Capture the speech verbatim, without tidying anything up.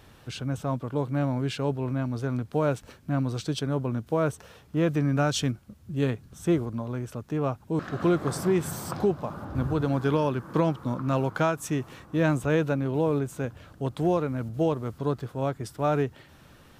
Više ne samo prtlog, nemamo više obalu, nemamo zeleni pojas, nemamo zaštićeni obalni pojas. Jedini način je sigurno legislativa. Ukoliko svi skupa ne budemo djelovali promptno na lokaciji, jedan za jedan i ulovili se otvorene borbe protiv ovakvih stvari,